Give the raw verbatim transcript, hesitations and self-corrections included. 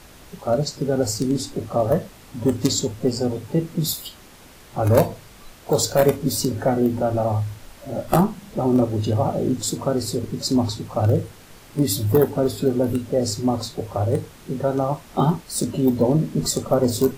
Donc à reste égale à sinus au carré de t sur t zéro t plus phi. Alors, cos carré plus sin carré égale à euh, un. Là, on aboutira à x au carré sur x max au carré plus v au carré sur la vitesse max au carré égale à un, ce qui donne x au carré sur